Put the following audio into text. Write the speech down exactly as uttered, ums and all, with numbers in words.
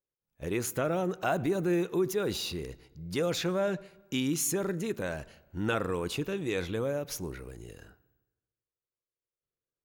Ресторан «Обеды у тещи». Дешево и сердито. Нарочито вежливое обслуживание.